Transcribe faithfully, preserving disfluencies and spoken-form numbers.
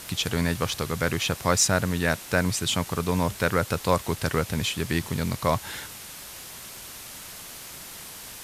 kicserélni egy vastagabb, erősebb hajszálra, ugye természetesen akkor a donor területen, tarkó területen is ugye vékonyodnak a